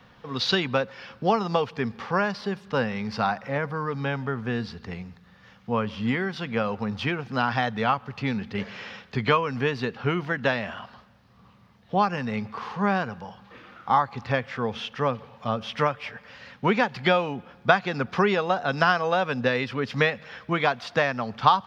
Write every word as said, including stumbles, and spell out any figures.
able to see, but one of the most impressive things I ever remember visiting was years ago when Judith and I had the opportunity to go and visit Hoover Dam. What an incredible architectural stru- uh, structure. We got to go back in the pre nine eleven days, which meant we got to stand on top